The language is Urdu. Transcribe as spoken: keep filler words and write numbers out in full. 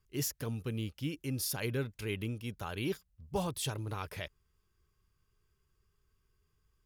اس کمپنی کی انسائیڈر ٹریڈنگ کی تاریخ بہت شرمناک ہے۔